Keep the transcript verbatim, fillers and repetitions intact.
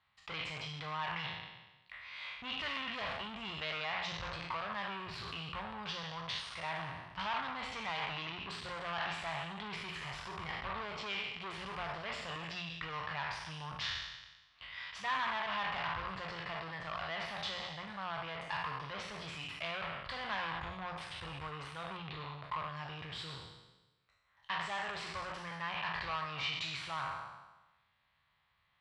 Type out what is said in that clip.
tridsať do army. Niektorí ľudia v Indii veria, že proti koronavírusu im pomôže moč z kravy. V hlavnom meste Nightdíli usporiadala istá hinduistická skupina podujatie, kde zhruba dvesto ľudí pilo kravský moč. Známa navrhárka a podnikateľka Donatella Versace venovala viac ako dvestotisíc eur, ktoré majú pomôcť pri boji s novým druhom koronavírusu. A v záveru si povedzme najaktuálnejšie čísla.